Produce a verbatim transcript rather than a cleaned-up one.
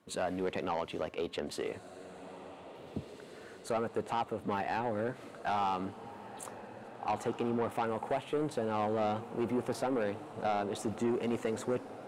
uh, newer technology like H M C. So I'm at the top of my hour. Um, I'll take any more final questions, and I'll uh, leave you with a summary. Uh, is to do anything switch.